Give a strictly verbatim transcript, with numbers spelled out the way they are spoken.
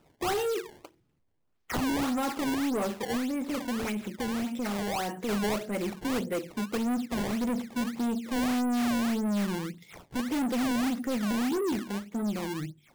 Tem a minha avó também gosta. Eu não sei se você conhece também aquela T V Aparecida, que tem uns quadros que ficam... que cantam músicas bonitas também.